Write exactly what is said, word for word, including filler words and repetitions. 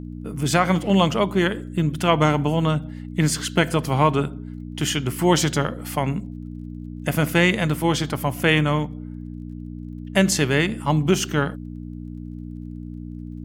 We zagen het onlangs ook weer in Betrouwbare Bronnen in het gesprek dat we hadden tussen de voorzitter van F N V en de voorzitter van V N O N C W, Han Busker.